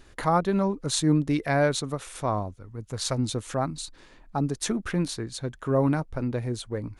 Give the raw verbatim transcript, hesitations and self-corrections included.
Cardinal assumed the airs of a father with the sons of France, and the two princes had grown up under his wing.